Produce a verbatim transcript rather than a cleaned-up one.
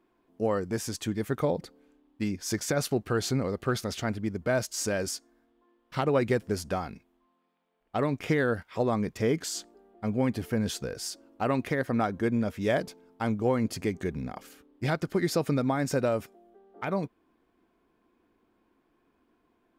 or this is too difficult. The successful person, or the person that's trying to be the best, says, how do I get this done? I don't care how long it takes. I'm going to finish this. I don't care if I'm not good enough yet. I'm going to get good enough. You have to put yourself in the mindset of, I don't